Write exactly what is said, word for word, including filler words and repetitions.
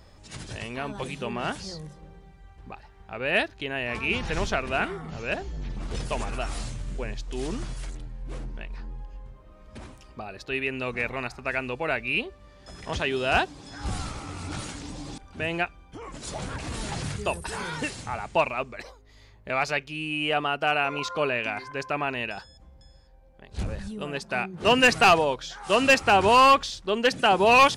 Venga, un poquito más. Vale, a ver, ¿quién hay aquí? Tenemos a Ardán, a ver. Toma, Ardán. Buen stun. Venga. Vale, estoy viendo que Rona está atacando por aquí. Vamos a ayudar. Venga. Toma. A la porra, hombre. Me vas aquí a matar a mis colegas de esta manera. Venga, a ver, ¿dónde está? ¿Dónde está Vox? ¿Dónde está Vox? ¿Dónde está Vox?